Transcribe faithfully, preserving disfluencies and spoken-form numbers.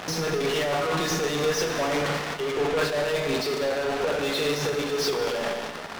इसमें देखिए आप लोग किस तरीके से पॉइंट एक ऊपर जा रहा है, नीचे जा रहा है, ऊपर नीचे इस तरीके से हो रहा है।